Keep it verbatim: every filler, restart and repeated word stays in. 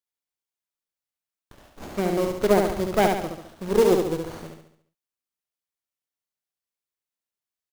Самый страшный кактус в Роблоксе.